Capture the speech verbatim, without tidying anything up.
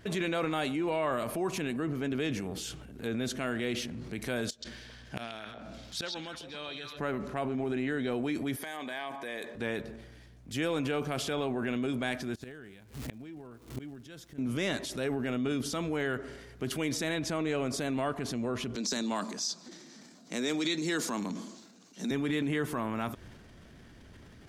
I want you to know tonight you are a fortunate group of individuals in this congregation because uh, several months ago, I guess probably, probably more than a year ago, we, we found out that that Jill and Joe Costello were going to move back to this area, and we were we were just convinced they were going to move somewhere between San Antonio and San Marcos and worship in San Marcos. And then we didn't hear from them, and then we didn't hear from them, and I.